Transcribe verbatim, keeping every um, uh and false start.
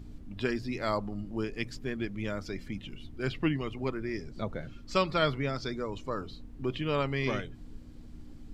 Jay-Z album with extended Beyonce features. That's pretty much what it is. Okay. Sometimes Beyonce goes first, but you know what I mean? Right.